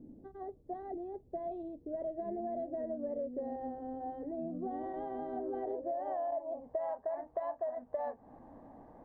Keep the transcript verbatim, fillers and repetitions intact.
Asalitay wargal wargal wargal ni ba wargal ni takar takar tak